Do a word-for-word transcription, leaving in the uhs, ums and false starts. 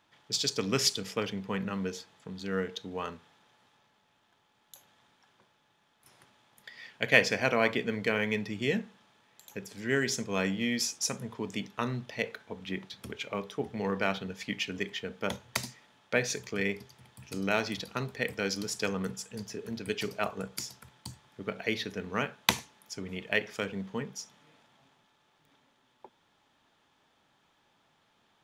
It's just a list of floating point numbers from zero to one. Okay, so how do I get them going into here? It's very simple. I use something called the unpack object, which I'll talk more about in a future lecture, but basically it allows you to unpack those list elements into individual outlets. We've got eight of them, right? So we need eight floating points.